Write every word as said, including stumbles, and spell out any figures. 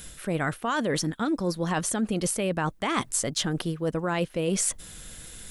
"Afraid our fathers and uncles will have something to say about that," said Chunky with a wry face.